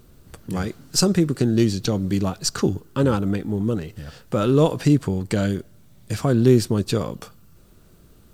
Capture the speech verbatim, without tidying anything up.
right? Some people can lose a job and be like, it's cool, I know how to make more money. Yeah. But a lot of people go, if I lose my job,